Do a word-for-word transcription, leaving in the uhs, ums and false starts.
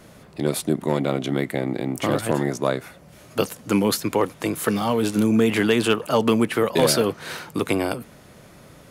you know, Snoop going down to Jamaica and, and transforming right. his life. But the most important thing for now is the new Major Lazer album, which we're yeah. also looking at.